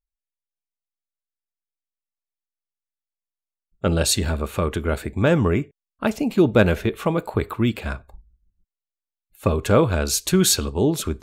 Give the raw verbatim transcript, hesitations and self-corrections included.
Unless you have a photographic memory, I think you'll benefit from a quick recap. Photo has two syllables with